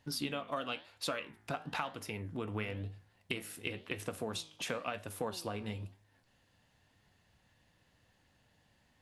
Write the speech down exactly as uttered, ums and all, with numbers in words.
you know, or like, sorry, Pal- Palpatine would win if it if the Force cho- uh, if the Force lightning